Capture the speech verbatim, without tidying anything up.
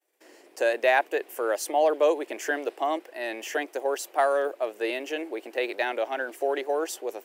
To adapt it for a smaller boat, we can trim the pump and shrink the horsepower of the engine. We can take it down to one hundred forty horse with a